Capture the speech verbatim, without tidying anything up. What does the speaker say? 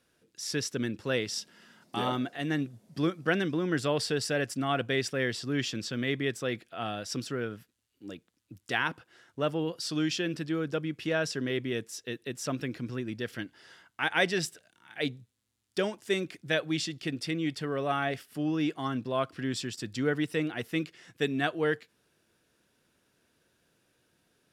system in place. Yeah. Um, and then Blo- Brendan Bloomer's also said it's not a base layer solution. So maybe it's like uh, some sort of like D A P level solution to do a W P S, or maybe it's it, it's something completely different. I, I just I don't think that we should continue to rely fully on block producers to do everything. I think the network